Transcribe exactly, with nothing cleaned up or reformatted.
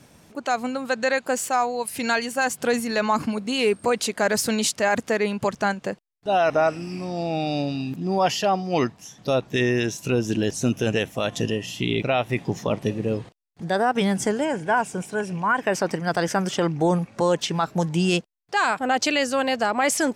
Având în vedere că s-au finalizat străzile Mahmudiei, Păcii, care sunt niște artere importante. Da, dar nu, nu așa mult. Toate străzile sunt în refacere și traficul foarte greu. Da, da, bineînțeles, da, sunt străzi mari care s-au terminat, Alexandru cel Bun, Păcii, Mahmudiei. Da, în acele zone, da, mai sunt